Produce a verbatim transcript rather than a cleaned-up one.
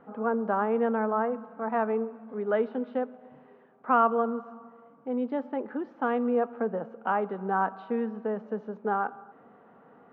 one dying in our life or having relationship problems, and you just think, who signed me up for this? I did not choose this. This is not